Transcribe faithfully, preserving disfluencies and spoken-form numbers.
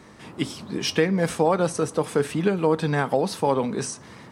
Ich stelle mir vor, dass das doch für viele Leute eine Herausforderung ist,